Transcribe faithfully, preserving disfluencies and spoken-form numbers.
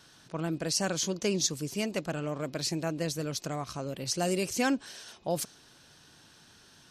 por la empresa resulte insuficiente para los representantes de los trabajadores. La dirección ofrece